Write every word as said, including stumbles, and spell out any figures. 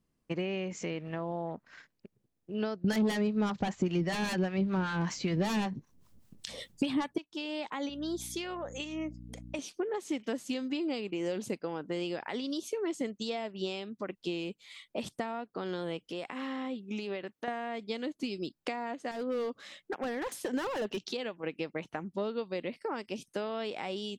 crece, no, no, no es la misma facilidad, la misma ciudad. Fíjate que al inicio eh, es una situación bien agridulce, como te digo. Al inicio me sentía bien porque estaba con lo de que, ay, libertad, ya no estoy en mi casa, hago, no, bueno, no, sé- no hago lo que quiero porque pues tampoco, pero es como que estoy ahí